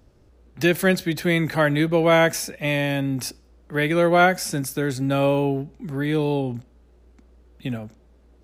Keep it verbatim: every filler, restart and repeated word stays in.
difference between carnauba wax and regular wax, since there's no real, you know,